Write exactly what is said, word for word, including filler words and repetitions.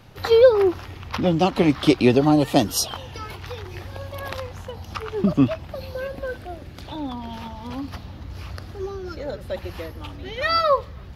you. They're not going to get you. They're on the fence. Aww. She looks like a good mommy. No!